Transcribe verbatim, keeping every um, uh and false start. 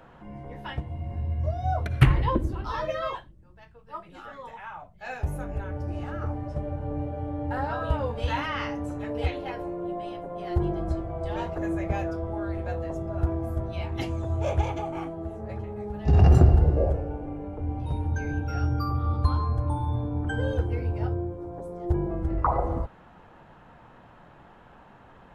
You're fine. Woo! I know, it's not oh, no. Go back over there. Oh, knocked out. Oh, something knocked me out. Oh, oh that. You okay. may have, you may have, yeah, needed to duck. Because I got worried about those bugs. Yeah. Okay. There you go. Uh-huh. Woo, there you go.